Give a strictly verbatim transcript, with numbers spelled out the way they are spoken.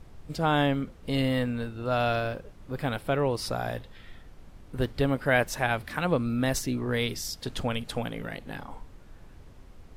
Time in the the kind of federal side, the Democrats have kind of a messy race to twenty twenty right now.